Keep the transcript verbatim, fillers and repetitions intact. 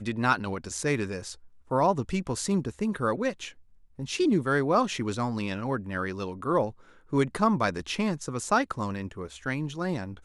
did not know what to say to this, for all the people seemed to think her a witch, and she knew very well she was only an ordinary little girl who had come by the chance of a cyclone into a strange land.